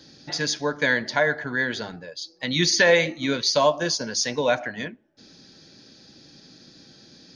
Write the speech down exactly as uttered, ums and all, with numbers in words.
Scientists work their entire careers on this, and you say you have solved this in a single afternoon?